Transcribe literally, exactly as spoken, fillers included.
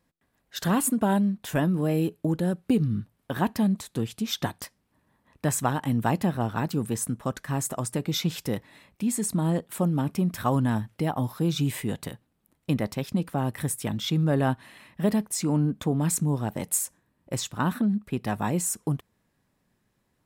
Straßenbahn, Tramway oder B I M, ratternd durch die Stadt. Das war ein weiterer Radiowissen-Podcast aus der Geschichte, dieses Mal von Martin Trauner, der auch Regie führte. In der Technik war Christian Schimmöller, Redaktion Thomas Morawetz. Es sprachen Peter Weiß und